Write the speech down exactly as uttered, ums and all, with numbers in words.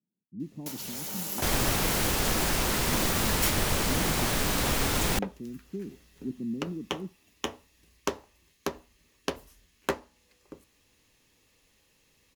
You call the insurance too, with the main replace.